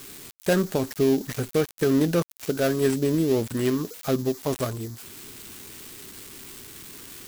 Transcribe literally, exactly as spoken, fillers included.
Wtem poczuł, że coś się niedostrzegalnie zmieniło w nim albo poza nim.